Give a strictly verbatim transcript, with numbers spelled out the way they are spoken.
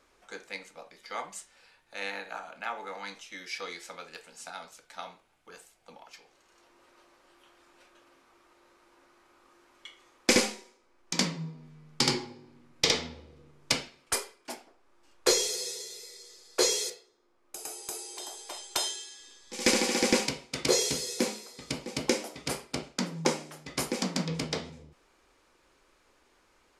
good things about these drums. And uh, now we're going to show you some of the different sounds that come with the module.